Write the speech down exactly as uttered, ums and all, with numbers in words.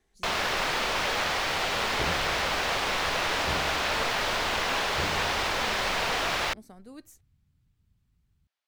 On s'en doute.